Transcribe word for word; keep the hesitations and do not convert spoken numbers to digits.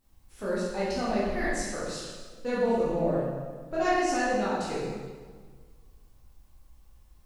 First, I'd tell my parents first. They're both aboard. But I decided not to.